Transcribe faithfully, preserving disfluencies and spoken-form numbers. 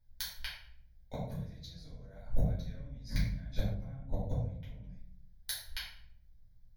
Omukazi ekizoora akwatire omu maizi ku nyanja mpango omu eihumbi.